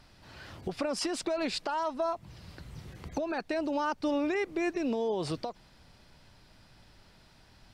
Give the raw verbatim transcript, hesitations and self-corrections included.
O Francisco ele estava cometendo um ato libidinoso.